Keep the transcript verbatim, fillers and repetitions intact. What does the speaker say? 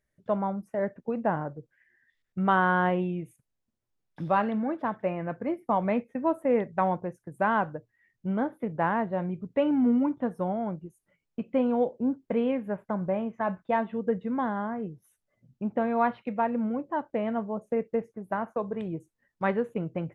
tomar um certo cuidado. Mas vale muito a pena, principalmente se você dá uma pesquisada, na cidade, amigo, tem muitas O N Gs e tem o- empresas também, sabe, que ajuda demais. Então, eu acho que vale muito a pena você pesquisar sobre isso. Mas, assim, tem que